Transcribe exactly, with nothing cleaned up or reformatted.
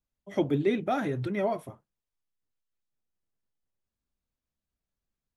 روحوا بالليل بقى، هي الدنيا واقفة.